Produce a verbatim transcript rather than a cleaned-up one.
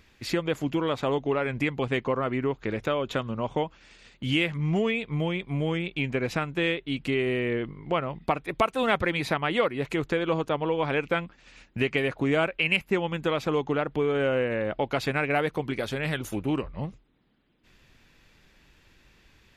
Visión de futuro la salud ocular en tiempos de coronavirus, que le he estado echando un ojo y es muy, muy, muy interesante y que, bueno, parte, parte de una premisa mayor, y es que ustedes los oftalmólogos alertan de que descuidar en este momento la salud ocular puede eh, ocasionar graves complicaciones en el futuro, ¿no?